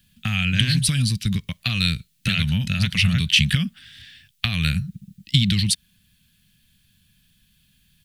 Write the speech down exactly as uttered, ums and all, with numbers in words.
ale... dorzucając do tego, ale tak, wiadomo, tak, zapraszamy tak. do odcinka, ale i dorzucając